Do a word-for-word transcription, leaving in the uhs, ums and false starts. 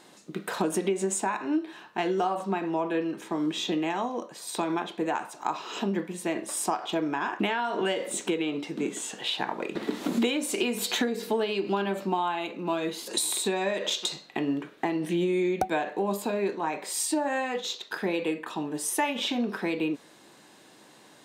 because it is a satin. I love my Modern from Chanel so much, but that's a hundred percent such a matte. Now let's get into this, shall we? This is truthfully one of my most searched and and viewed, but also like searched, created conversation, creating